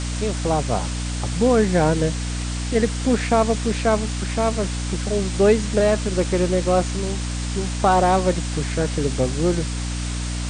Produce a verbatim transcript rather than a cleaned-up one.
Eu falava, ah, acabou já, né? Ele puxava, puxava, puxava, puxou uns dois metros daquele negócio, não, não parava de puxar aquele bagulho.